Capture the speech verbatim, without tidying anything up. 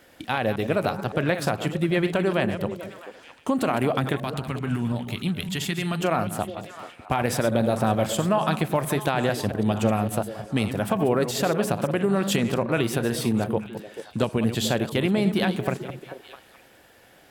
area degradata per l'ex Acip di via Vittorio Veneto. Contrario anche il Patto per Belluno, che invece siede in maggioranza. Pare sarebbe andata verso il no anche Forza Italia, sempre in maggioranza, mentre a favore ci sarebbe stata Belluno al centro, la lista del sindaco. Dopo i necessari chiarimenti anche Fratelli